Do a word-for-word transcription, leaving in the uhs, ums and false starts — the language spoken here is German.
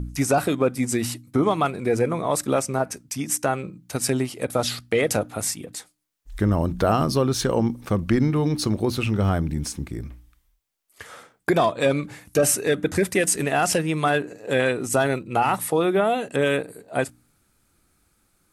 Die Sache, über die sich Böhmermann in der Sendung ausgelassen hat, die ist dann tatsächlich etwas später passiert. Genau, und da soll es ja um Verbindungen zum russischen Geheimdiensten gehen. Genau, ähm, das äh, betrifft jetzt in erster Linie mal äh, seinen Nachfolger äh, als